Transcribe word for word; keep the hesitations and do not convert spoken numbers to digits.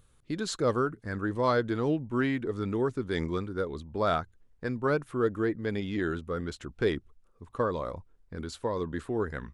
He discovered and revived an old breed of the north of England that was black and bred for a great many years by Mister Pape of Carlisle and his father before him.